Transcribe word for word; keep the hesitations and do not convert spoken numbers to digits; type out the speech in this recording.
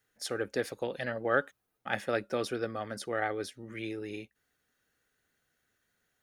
sort of difficult inner work, I feel like those were the moments where I was really